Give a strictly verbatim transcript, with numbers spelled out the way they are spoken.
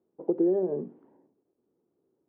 거든.